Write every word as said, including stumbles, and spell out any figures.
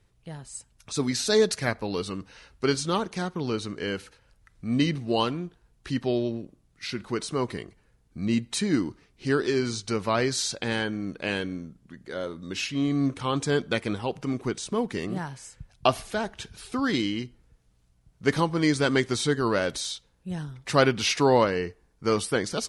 Yes. So we say it's capitalism, but it's not capitalism if need one, people should quit smoking. Need two, here is device and and uh, machine content that can help them quit smoking. Yes. Effect three, the companies that make the cigarettes yeah. try to destroy those things. That's